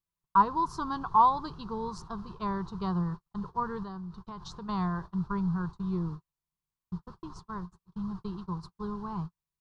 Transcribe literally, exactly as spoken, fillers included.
I will summon all the eagles of the air together, and order them to catch the mare and bring her to you." And with these words the king of the eagles flew away.